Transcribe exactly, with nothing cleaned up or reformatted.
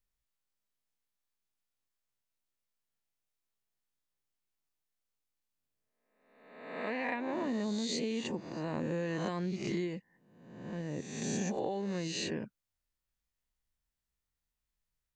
Yani onun şeyi çok güzel, böyle dandikliği, evet, olmayışı.